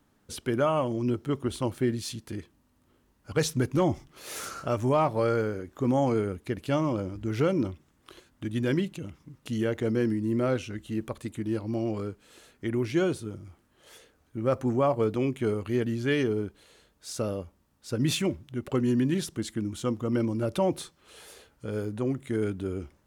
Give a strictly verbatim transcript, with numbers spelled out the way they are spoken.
aspect-là, on ne peut que s'en féliciter. Reste maintenant à voir euh, comment euh, quelqu'un de jeune, de dynamique, qui a quand même une image qui est particulièrement euh, élogieuse, va pouvoir euh, donc euh, réaliser euh, sa, sa mission de Premier ministre, puisque nous sommes quand même en attente euh, donc, euh, de,